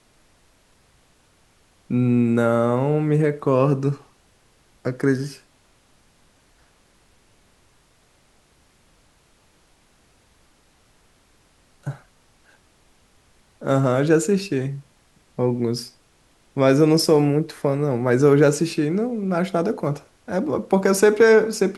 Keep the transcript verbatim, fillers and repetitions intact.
Não me recordo. Acredite. Aham, já assisti alguns. Mas eu não sou muito fã, não. Mas eu já assisti e não, não acho nada contra. É bo- porque eu sempre, sempre